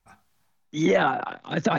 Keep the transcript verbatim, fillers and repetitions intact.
Yeah, I, th- I